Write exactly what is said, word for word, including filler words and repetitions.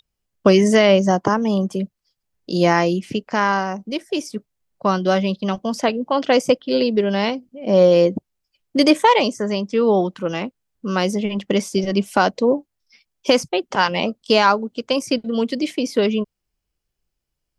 Pois é, exatamente. E aí fica difícil quando a gente não consegue encontrar esse equilíbrio, né? É, de diferenças entre o outro, né? Mas a gente precisa, de fato, respeitar, né? Que é algo que tem sido muito difícil hoje em